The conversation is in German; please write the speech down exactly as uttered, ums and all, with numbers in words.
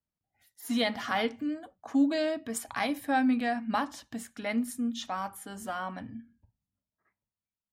Sie enthalten kugel- bis eiförmige, matt bis glänzend schwarze Samen.